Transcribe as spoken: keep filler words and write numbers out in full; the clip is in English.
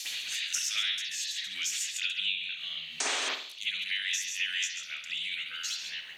a scientist who was studying, um, you know, various theories about the universe and everything.